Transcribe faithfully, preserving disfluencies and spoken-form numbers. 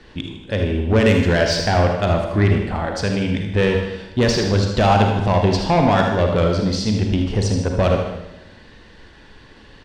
a wedding dress out of greeting cards. I mean, the yes, it was dotted with all these Hallmark logos, and he seemed to be kissing the butt of